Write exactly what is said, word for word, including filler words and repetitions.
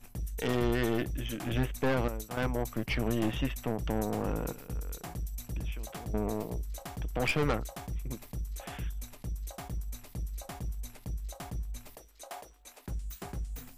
Et j'espère vraiment que tu réussisses ton, ton, euh, sur ton, ton chemin.